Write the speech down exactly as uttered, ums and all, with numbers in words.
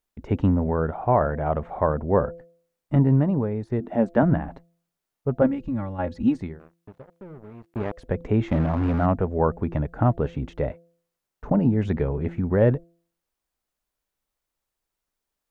taking the word hard out of hard work, and in many ways it has done that. But by making our lives easier, it's also raised the expectation on the amount of work we can accomplish each day. Twenty years ago, if you read